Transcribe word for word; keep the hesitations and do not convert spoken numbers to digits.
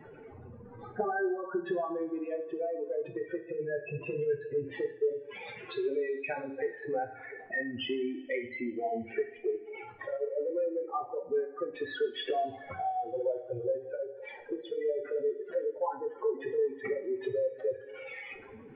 Hello, welcome to our main video. Today we're going to be fitting the continuous in system to the new Canon Pixma M G eighty-one fifty. So at the moment I've got the printer switched on. Uh, I'm going to open the lid. So this video is going to be quite difficult to do to get you to be able to